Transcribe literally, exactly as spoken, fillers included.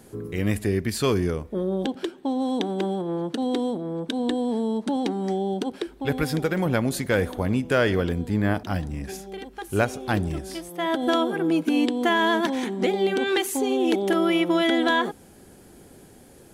En este episodio les presentaremos la música de Juanita y Valentina Áñez, Las Áñez. Está dormidita, denle un besito y vuelva.